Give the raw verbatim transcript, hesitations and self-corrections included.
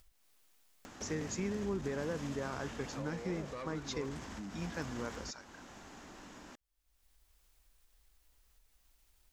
Se decide volver a la vida al personaje de Michael y reanudar la saga.